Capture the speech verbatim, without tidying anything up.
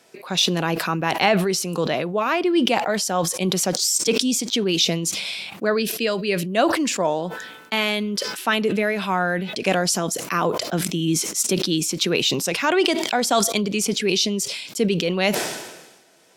question that I combat every single day. Why do we get ourselves into such sticky situations where we feel we have no control and find it very hard to get ourselves out of these sticky situations? Like, how do we get ourselves into these situations to begin with?